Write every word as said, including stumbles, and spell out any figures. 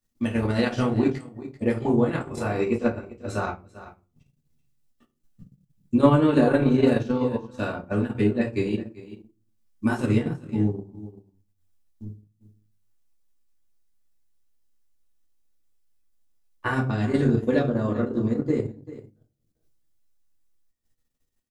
Me recomendaría John Wick, pero es muy buena. O sea, ¿de qué trata? O sea, o sea, no, no, la verdad ni idea. Yo, o sea, algunas películas que vi, que vi más bien, más bien. Uh, uh, ah, ¿pagaría lo que fuera para ahorrar tu mente?